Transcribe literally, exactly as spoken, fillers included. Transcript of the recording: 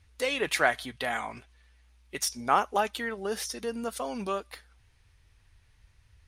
data track you down. It's not like you're listed in the phone book.